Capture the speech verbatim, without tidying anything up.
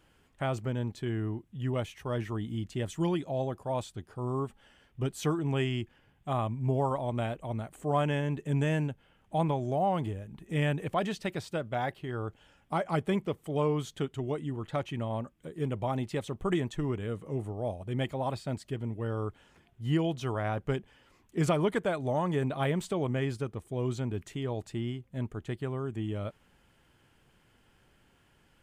has been into U S Treasury E T Fs, really all across the curve, but certainly um, more on that on that front end and then on the long end. And if I just take a step back here, I, I think the flows to, to what you were touching on into bond E T Fs are pretty intuitive overall. They make a lot of sense given where yields are at. But as I look at that long end, I am still amazed at the flows into T L T in particular, the uh,